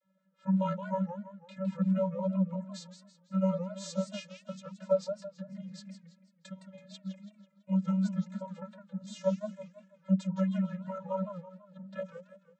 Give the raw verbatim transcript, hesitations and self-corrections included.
For my part, care for no other books than either such as are pleasant and easy to please me, or those that comfort and instruct me, and to regulate my life and death